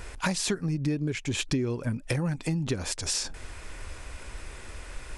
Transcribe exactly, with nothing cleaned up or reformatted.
I certainly did Mister Steele an errant injustice.